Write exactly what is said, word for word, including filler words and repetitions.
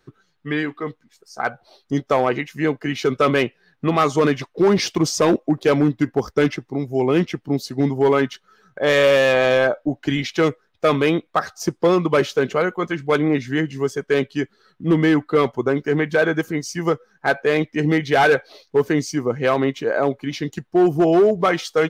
meio-campista, sabe? Então, a gente via o Christian também numa zona de construção, o que é muito importante para um volante, para um segundo volante. É... O Christian também participando bastante. Olha quantas bolinhas verdes você tem aqui no meio-campo, da intermediária defensiva até a intermediária ofensiva. Realmente é um Christian que povoou bastante